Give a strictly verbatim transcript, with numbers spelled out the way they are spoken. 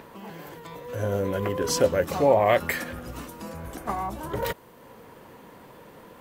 And I need to set my clock. Aww.